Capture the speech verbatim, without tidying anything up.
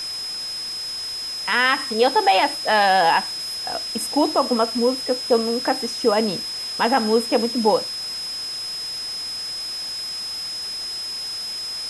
Ah, sim, eu também as- ah, as- ah, escuto algumas músicas que eu nunca assisti o anime, mas a música é muito boa.